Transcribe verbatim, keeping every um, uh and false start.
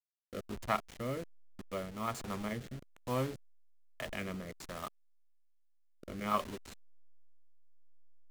the top choice, very nice animation, close, and animate out. So now it looks